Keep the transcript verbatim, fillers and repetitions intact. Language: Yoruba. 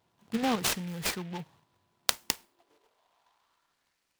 ìpínlẹ̀ ọ̀ṣun ní ọ̀ṣọ́gbó